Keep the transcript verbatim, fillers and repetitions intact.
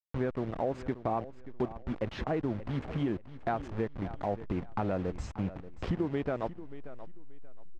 Wertungen ausgefahren und die Entscheidung, die fiel erst wirklich auf den allerletzten Kilometern.